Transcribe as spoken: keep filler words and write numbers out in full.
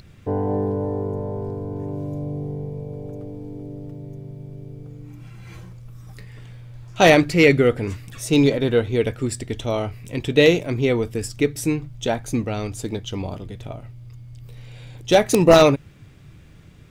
Hi, I'm Taya Gurkin, Senior Editor here at Acoustic Guitar, and today I'm here with this Gibson Jackson Browne signature model guitar. Jackson Browne